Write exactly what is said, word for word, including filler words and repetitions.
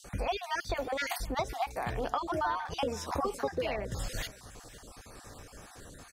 Deze was zo vandaag best lekker. Die oma is goed gekeerd.